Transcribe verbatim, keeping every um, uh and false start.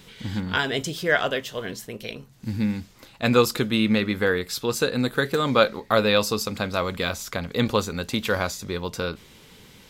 mm-hmm. um, and to hear other children's thinking. Mm-hmm. And those could be maybe very explicit in the curriculum, but are they also sometimes, I would guess, kind of implicit, and the teacher has to be able to